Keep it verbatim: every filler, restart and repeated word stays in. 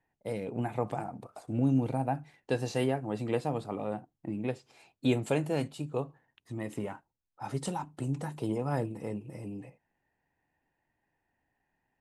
eh, una ropa pues, muy, muy rara. Entonces ella, como es inglesa, pues hablaba en inglés. Y enfrente del chico me decía, ¿has visto las pintas que lleva el, el, el,